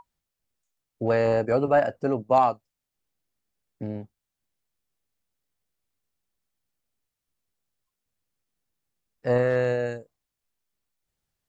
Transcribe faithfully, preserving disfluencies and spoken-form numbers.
وبيقعدوا بقى يقتلوا في بعض. مم. آه